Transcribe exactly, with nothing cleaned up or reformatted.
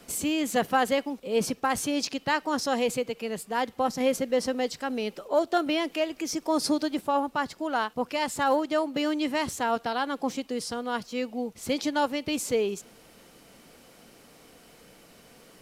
precisa fazer com que esse paciente que está com a sua receita aqui na cidade possa receber seu medicamento. Ou também aquele que se consulta de forma particular, porque a saúde é um bem universal, está lá na Constituição, no artigo cento e noventa e seis.